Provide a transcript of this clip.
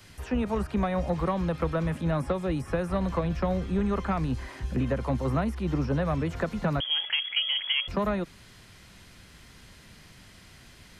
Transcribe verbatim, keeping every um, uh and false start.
Mistrzynie Polski mają ogromne problemy finansowe i sezon kończą juniorkami. Liderką poznańskiej drużyny ma być kapitan. Wczoraj